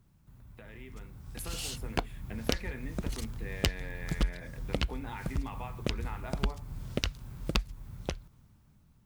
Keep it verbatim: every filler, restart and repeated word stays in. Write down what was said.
تقريبا. استنى استنى استنى، انا فاكر ان انت كنت آه، لما كنا قاعدين مع بعض كلنا على القهوه